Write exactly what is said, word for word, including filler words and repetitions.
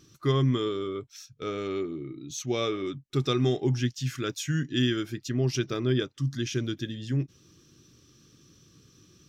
comme euh, euh, soit euh, totalement objectif là-dessus et euh, effectivement jette un œil à toutes les chaînes de télévision.